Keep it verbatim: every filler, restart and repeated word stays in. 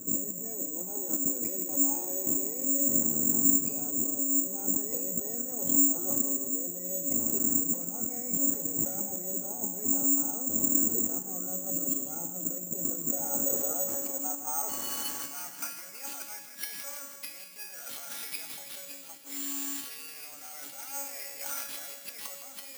especie de una organización llamada E G M, de autodenominante E G M o si no los E M N. Se conoce eso que se estaban moviendo hombres armados, estamos hablando aproximadamente veinte a treinta personas que están armados. La mayoría, bueno, es todos los presidentes de la FARC que se han puesto en el nombre, pero la verdad, hasta ahí se conoce